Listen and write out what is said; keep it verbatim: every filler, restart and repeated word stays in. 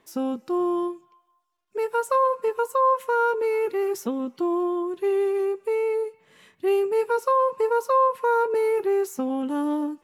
ソドミファソミファソファミリソドリミリミファソミファソファミリソラ